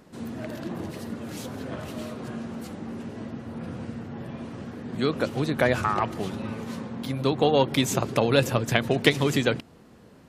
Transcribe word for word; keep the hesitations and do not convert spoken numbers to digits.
如果好似計下盤，見到嗰個結實度咧，就鄭普京好似就。